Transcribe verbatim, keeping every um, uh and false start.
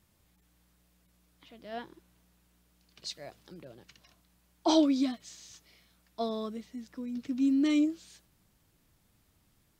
Should I do it? Screw it. I'm doing it. Oh, yes. Oh, this is going to be nice.